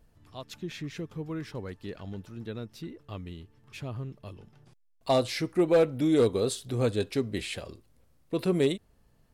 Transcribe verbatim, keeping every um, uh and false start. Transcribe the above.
আজকে শীর্ষ খবরে সবাইকে আমন্ত্রণ জানাচ্ছি আমি শাহান আলম। আজ শুক্রবার দুই আগস্ট দু হাজার চব্বিশ সাল। প্রথমেই